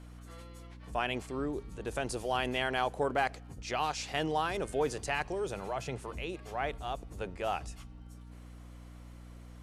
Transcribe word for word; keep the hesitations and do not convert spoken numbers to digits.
Fighting through the defensive line there now, quarterback Josh Henline avoids the tacklers and rushing for eight right up the gut.